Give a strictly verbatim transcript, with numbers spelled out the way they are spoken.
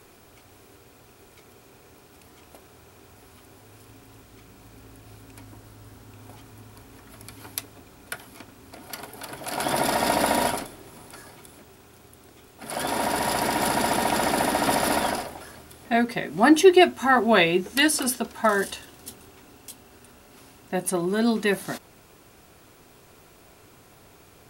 Okay, once you get part way, this is the part that's a little different.